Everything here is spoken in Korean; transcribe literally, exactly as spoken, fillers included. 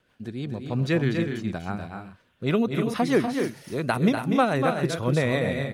들이 뭐 범죄를 일으킨다. 뭐 이런 것도 사실, 사실 남미뿐만 아니라 그 전에